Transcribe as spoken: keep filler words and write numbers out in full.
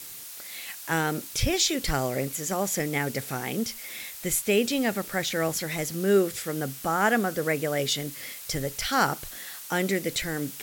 Um, tissue tolerance is also now defined. The staging of a pressure ulcer has moved from the bottom of the regulation to the top under the term